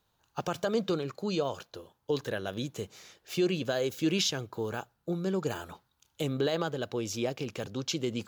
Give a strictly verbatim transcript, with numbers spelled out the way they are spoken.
appartamento nel cui orto, oltre alla vite, fioriva e fiorisce ancora un melograno, emblema della poesia che il Carducci dedicò